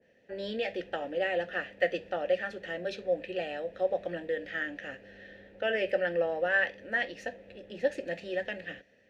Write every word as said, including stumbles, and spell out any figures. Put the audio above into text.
วันนี้เนี่ยติดต่อไม่ได้แล้วค่ะแต่ติดต่อได้ครั้งสุดท้ายเมื่อชั่วโมงที่แล้วเขาบอกกำลังเดินทางค่ะก็เลยกำลังรอว่าน่าอีกสักอีกสักสิบนาทีแล้วกันค่ะ